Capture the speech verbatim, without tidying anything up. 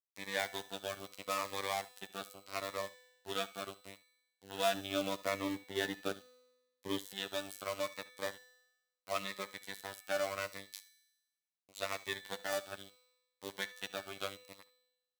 ଧୀରେ ଆଗକୁ ବଢ଼ୁଥିବା ଆମର ଆର୍ଥିକ ସୁଧାରର ପୂରକ ରୂପେ ନୂଆ ନିୟମ କାନୁନ ତିଆରି କରି କୃଷି ଏବଂ ଶ୍ରମ କ୍ଷେତ୍ରରେ ଅନେକ କିଛି ସଂସ୍କାର ଅଣାଯାଇଛି, ଯାହା ଦୀର୍ଘକାଳ ଧରି ଉପେକ୍ଷିତ ହୋଇ ରହିଥିଲା।